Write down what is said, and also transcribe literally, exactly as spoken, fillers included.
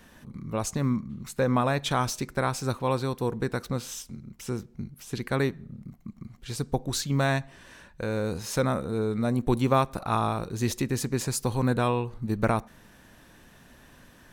Vlastně z té malé části, která se zachovala z jeho tvorby, tak jsme se, si říkali, že se pokusíme se na, na ní podívat a zjistit, jestli by se z toho nedal vybrat.